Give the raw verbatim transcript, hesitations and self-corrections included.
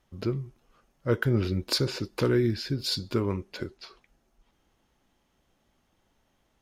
ixeddem akken d nettat teṭṭalay-it-id seddaw n tiṭ.